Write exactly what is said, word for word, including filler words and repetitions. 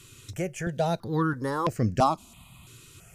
Get your dock ordered now from Dock